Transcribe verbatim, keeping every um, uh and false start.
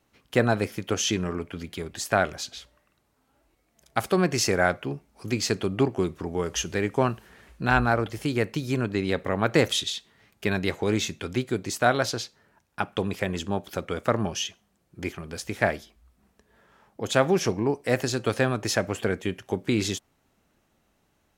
και να δεχθεί το σύνολο του δικαίου της θάλασσας. Αυτό με τη σειρά του οδήγησε τον Τούρκο Υπουργό Εξωτερικών να αναρωτηθεί γιατί γίνονται οι διαπραγματεύσεις και να διαχωρίσει το δίκαιο της θάλασσας από το μηχανισμό που θα το εφαρμόσει, δείχνοντας τη Χάγη. Ο Τσαβούσογλου έθεσε το θέμα της αποστρατιωτικοποίησης